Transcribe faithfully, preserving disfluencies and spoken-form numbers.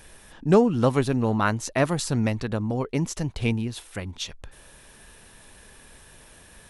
No lovers in romance ever cemented a more instantaneous friendship.